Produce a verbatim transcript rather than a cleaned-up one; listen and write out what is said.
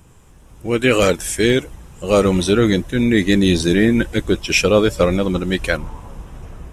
Wali ɣer deffir, ɣer umezrug n tunigin yezrin akked ticraḍ i terniḍ melmi kan.